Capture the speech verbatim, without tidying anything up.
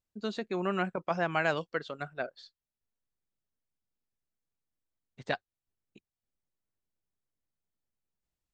Entonces que uno no es capaz de amar a dos personas a la vez. Está,